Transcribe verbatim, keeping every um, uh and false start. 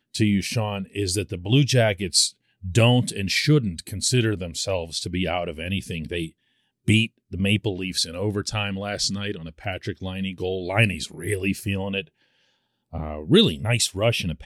to you, Sean, is that the Blue Jackets don't and shouldn't consider themselves to be out of anything. They beat the Maple Leafs in overtime last night on a Patrick Laine goal. Laine's really feeling it. Uh, really nice rush and a